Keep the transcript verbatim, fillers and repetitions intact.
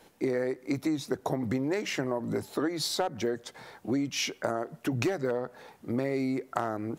Uh, it is the combination of the three subjects which uh, together may um,